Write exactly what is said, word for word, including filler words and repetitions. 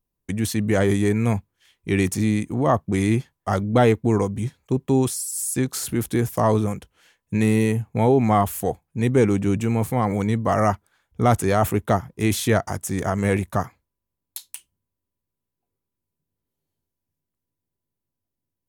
péjú síbi ayẹyẹ náà. Ìrètí wà pé àgbá epo rọ̀bì tó tó six hundred fifty thousand ni wọ́n ó máa fọ̀ níbẹ̀ lójoojúmọ́ fún àwọn oníbàárà láti Áfíríkà, Asia àti Amẹ́ríkà.